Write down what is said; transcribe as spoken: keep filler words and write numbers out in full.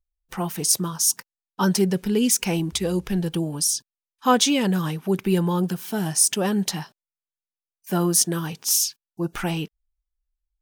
Prophet's mosque until the police came to open the doors. Haji and I would be among the first to enter. Those nights we prayed.